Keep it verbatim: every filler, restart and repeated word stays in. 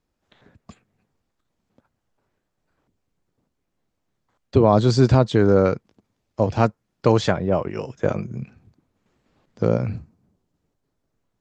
对吧？就是他觉得哦，他都想要有这样子，对，